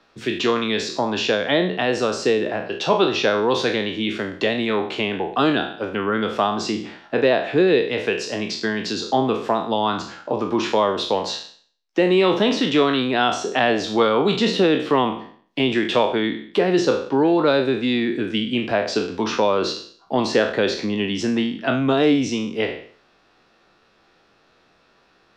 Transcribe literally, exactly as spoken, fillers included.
for joining us on the show. And as I said at the top of the show, we're also going to hear from Danielle Campbell, owner of Narooma Pharmacy, about her efforts and experiences on the front lines of the bushfire response. Danielle, thanks for joining us as well. We just heard from Andrew Topp, who gave us a broad overview of the impacts of the bushfires on South Coast communities and the amazing